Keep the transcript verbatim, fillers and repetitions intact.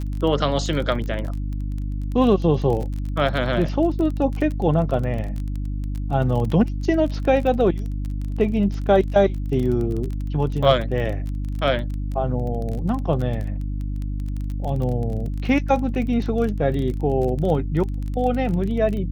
どう楽しむかみたいな。そうそうそうそう。はいはいはい。で、そうすると結構なんかね、あの、土日の使い方を有効的に使いたいっていう気持ちになって、はい。はい、あの、なんかね、あの、計画的に過ごしたり、こう、もう旅行をね、無理やり